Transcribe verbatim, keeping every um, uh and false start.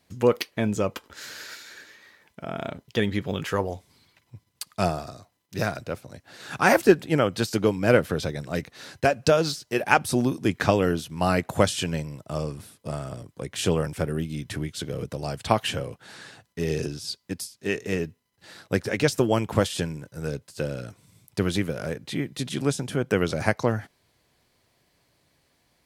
book ends up uh, getting people into trouble. Uh, yeah, definitely. I have to, you know, just to go meta for a second, like that does, it absolutely colors my questioning of uh, like Schiller and Federighi two weeks ago at the live talk show. Is it's it, it like I guess the one question that uh, there was even uh, did you did you listen to it? There was a heckler.